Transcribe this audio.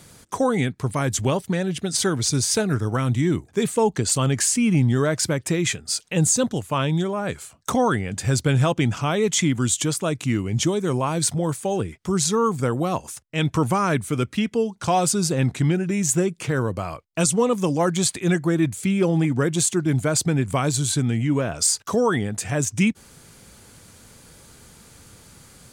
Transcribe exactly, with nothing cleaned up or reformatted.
Corient provides wealth management services centered around you. They focus on exceeding your expectations and simplifying your life. Corient has been helping high achievers just like you enjoy their lives more fully, preserve their wealth, and provide for the people, causes, and communities they care about. As one of the largest integrated fee-only registered investment advisors in the U S, Corient has deep